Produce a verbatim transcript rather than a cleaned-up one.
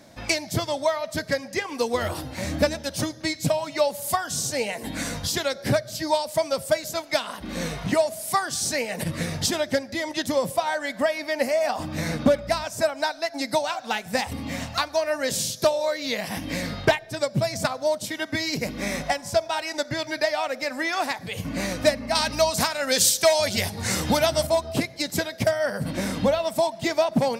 into the world to condemn the world. Because if the truth be told, your first sin should have cut you off from the face of God. Your first sin should have condemned you to a fiery grave in hell. But God said, I'm not letting you go out like that. I'm going to restore you back to the place I want you to be. And somebody in the building today ought to get real happy that God knows how to restore you. When other folk kick you to the curb, when other folk give up on